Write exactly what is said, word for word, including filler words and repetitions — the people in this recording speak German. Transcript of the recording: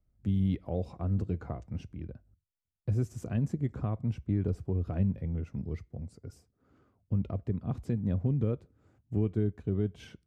wie auch andere Kartenspiele. Es ist das einzige Kartenspiel, das wohl rein englischen Ursprungs ist. Und ab dem achtzehnten Jahrhundert wurde Cribbage